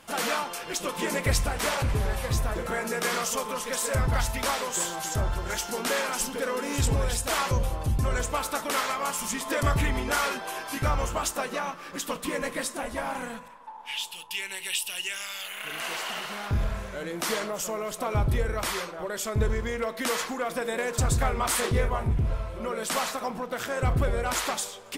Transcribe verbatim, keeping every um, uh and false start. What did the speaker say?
Esto tiene que estallar, depende de nosotros que sean castigados. Responder a su terrorismo de Estado, no les basta con agravar su sistema criminal. Digamos basta ya, esto tiene que estallar. Esto tiene que estallar. El infierno solo está en la tierra, por eso han de vivirlo aquí los curas de derechas que almas se llevan. No les basta con proteger a pederastas.